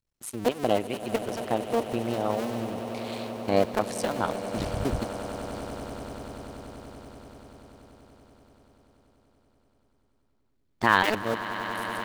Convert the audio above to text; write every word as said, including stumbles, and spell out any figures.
Sim, bem breve, e depois eu quero ter opinião é, profissional. Tá, eu vou